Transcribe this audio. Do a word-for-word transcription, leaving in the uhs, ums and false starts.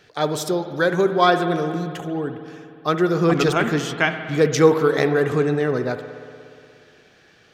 I will still, Red Hood wise, I'm going to lead toward Under the Hood Under just the hood? because okay. you got Joker and Red Hood in there. Like that.